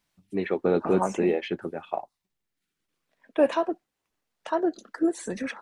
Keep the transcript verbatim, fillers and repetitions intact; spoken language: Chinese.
那首歌的歌词也是特别好。对，他的他的歌词就是